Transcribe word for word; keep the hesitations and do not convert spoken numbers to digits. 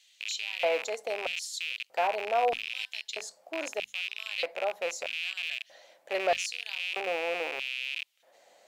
și ale acestei măsuri, care n-au urmat acest curs de formare profesională prin măsura unu unu unu,